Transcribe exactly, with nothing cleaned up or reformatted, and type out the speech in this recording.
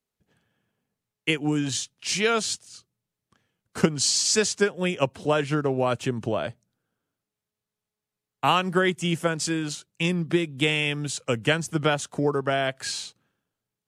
it was just consistently a pleasure to watch him play. On great defenses, in big games, against the best quarterbacks.